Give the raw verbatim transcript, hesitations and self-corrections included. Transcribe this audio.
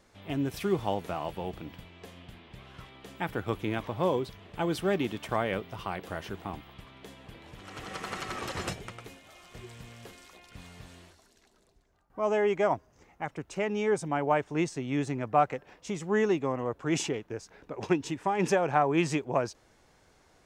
and the through-hull valve opened. After hooking up a hose, I was ready to try out the high-pressure pump. Well, there you go. After ten years of my wife Lisa using a bucket, she's really going to appreciate this. But when she finds out how easy it was,